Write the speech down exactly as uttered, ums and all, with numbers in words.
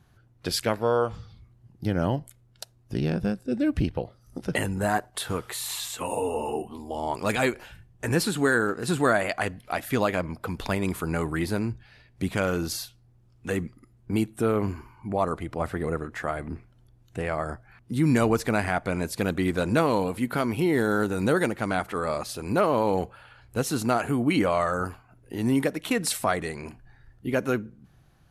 discover, you know, the uh, the, the new people. And that took so long. Like I, and this is where this is where I, I I feel like I'm complaining for no reason, because they meet the water people. I forget whatever tribe they are. You know what's going to happen. It's going to be the, no, if you come here, then they're going to come after us. And no, this is not who we are. And then you got the kids fighting. You got the